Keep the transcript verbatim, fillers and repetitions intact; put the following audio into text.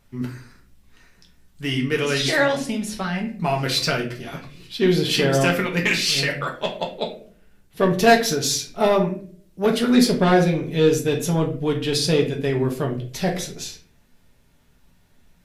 the middle-aged Cheryl seems fine. Momish type, yeah. She was a Cheryl. She was definitely a Cheryl. From Texas. Um, what's really surprising is that someone would just say that they were from Texas.